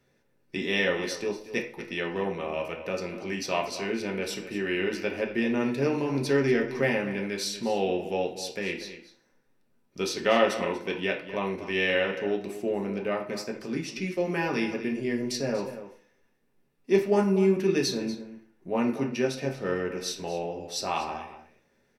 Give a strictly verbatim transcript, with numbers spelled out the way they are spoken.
The air was still thick with the aroma of a dozen police officers and their superiors that had been, until moments earlier, crammed in this small vault space. The cigar smoke that yet clung to the air told the form in the darkness that Police Chief O'Malley had been here himself. If one knew to listen, one could just have heard a small sigh.